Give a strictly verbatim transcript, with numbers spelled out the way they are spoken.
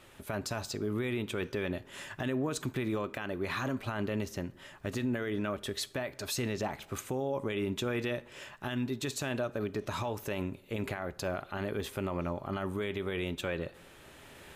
Fantastic. We really enjoyed doing it, and it was completely organic. We hadn't planned anything. I didn't really know what to expect. I've seen his act before, really enjoyed it, and it just turned out that we did the whole thing in character, and it was phenomenal, and I really really enjoyed it.